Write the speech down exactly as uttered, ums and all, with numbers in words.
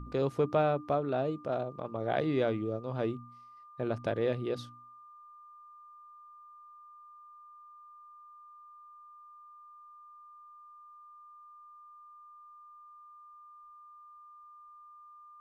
quedó fue para hablar y para amagar y ayudarnos ahí en las tareas y eso.